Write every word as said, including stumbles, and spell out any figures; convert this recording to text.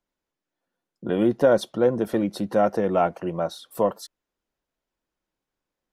Le vita es plen de felicitate e lacrimas, fortia.